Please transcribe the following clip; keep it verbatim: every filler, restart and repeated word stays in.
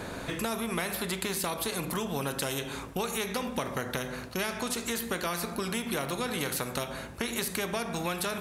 जितना भी men's physique के हिसाब से इम्प्रूव होना चाहिए वो एकदम परफेक्ट है। तो यहाँ कुछ इस प्रकार से कुलदीप यादव का रिएक्शन था। फिर इसके बाद भुवन चार